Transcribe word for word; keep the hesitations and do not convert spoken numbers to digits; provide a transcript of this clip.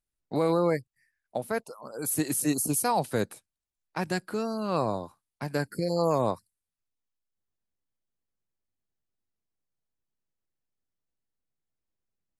Ouais, ouais, ouais. En fait, euh, c'est, c'est, c'est ça, en fait. Ah, d'accord. Ah, d'accord.